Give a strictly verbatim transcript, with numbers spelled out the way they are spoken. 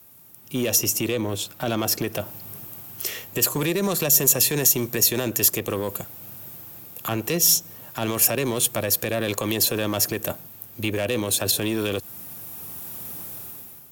y asistiremos a la mascleta. Descubriremos las sensaciones impresionantes que provoca. Antes, almorzaremos para esperar el comienzo de la mascleta. Vibraremos al sonido de los